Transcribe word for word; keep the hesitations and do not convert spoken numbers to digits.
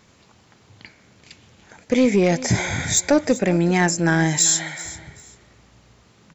привет, что ты про меня знаешь?